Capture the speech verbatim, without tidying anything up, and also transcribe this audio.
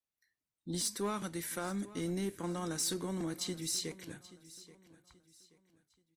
L'histoire des femmes est née pendant la seconde moitié du siècle.